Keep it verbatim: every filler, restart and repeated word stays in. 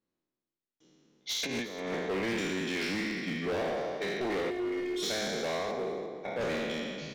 Studiò al collegio dei Gesuiti di Blois e poi al Saint-Barbe a Parigi.